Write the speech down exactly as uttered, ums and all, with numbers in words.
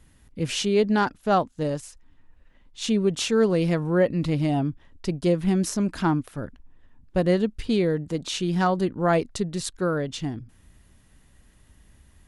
If she had not felt this, she would surely have written to him to give him some comfort, but it appeared that she held it right to discourage him.